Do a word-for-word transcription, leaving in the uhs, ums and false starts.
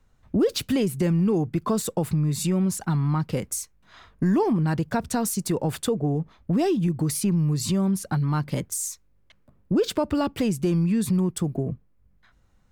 which place dem know because of museums and markets. Lome na the capital city of Togo, where you go see museums and markets. Which popular place dem use know Togo?